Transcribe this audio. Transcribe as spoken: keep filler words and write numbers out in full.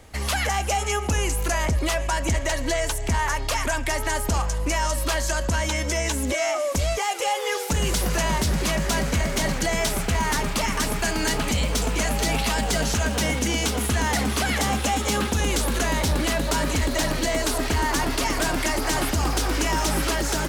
Догоним быстро, не подъедешь близко. Громкость на сто, не услышу твои визги. Догоним быстро, не подъедешь близко. Остановись, если хочешь убедиться. Догоним быстро, не подъедешь близко. Громкость на сто, не услышу